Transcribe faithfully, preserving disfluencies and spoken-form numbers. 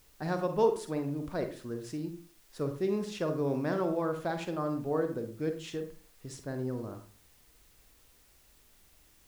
I have a boatswain who pipes, lives he, so things shall go man-o'-war fashion on board the good ship Hispaniola.